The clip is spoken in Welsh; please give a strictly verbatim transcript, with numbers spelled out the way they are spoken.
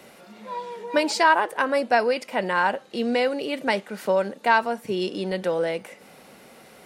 Mae'n siarad am ei bywyd cynnar i mewn i'r meicroffon gafodd hi i Nadolig.